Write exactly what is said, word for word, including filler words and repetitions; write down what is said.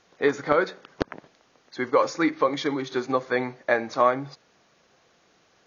Here's the code. So we've got a sleep function which does nothing n times.